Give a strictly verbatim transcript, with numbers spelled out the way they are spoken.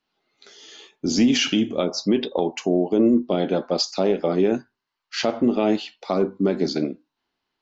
Sie schrieb als Mitautorin bei der Bastei-Reihe "Schattenreich Pulp Magazine".